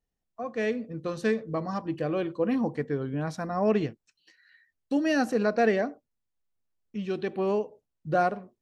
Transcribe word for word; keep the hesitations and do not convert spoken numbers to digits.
Ok, entonces vamos a aplicar lo del conejo, que te doy una zanahoria. Tú me haces la tarea y yo te puedo dar